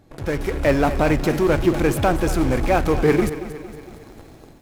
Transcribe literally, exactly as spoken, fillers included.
Tech è l'apparecchiatura più prestante sul mercato per